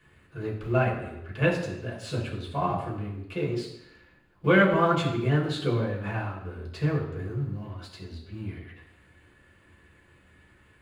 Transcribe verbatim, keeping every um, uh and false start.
They politely protested that such was far from being the case, whereupon she began the story of how the terrapin lost his beard.